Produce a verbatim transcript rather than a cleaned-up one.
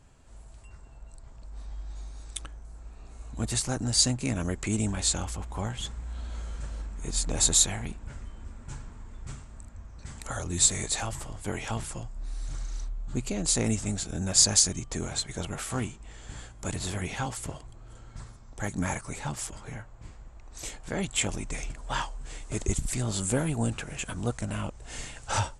We're just letting this sink in. I'm repeating myself, of course. It's necessary. Or at least say it's helpful, very helpful. We can't say anything's a necessity to us because we're free, but it's very helpful, pragmatically helpful here. Very chilly day. Wow, it, it feels very winterish. I'm looking out.